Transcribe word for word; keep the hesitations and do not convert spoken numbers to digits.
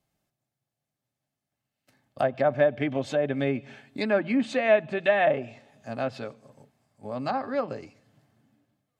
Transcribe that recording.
Like I've had people say to me, you know, you said today. And I said, well, not really.